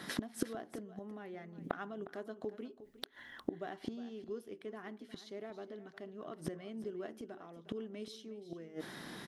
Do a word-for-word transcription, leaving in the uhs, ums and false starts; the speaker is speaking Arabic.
في نفس الوقت ان هم يعني عملوا كذا كوبري، وبقى في جزء كده عندي في الشارع بدل ما كان يقف زمان دلوقتي بقى على طول ماشي و...